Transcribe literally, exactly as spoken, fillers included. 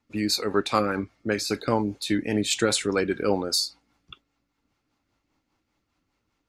abuse over time may succumb to any stress-related illness.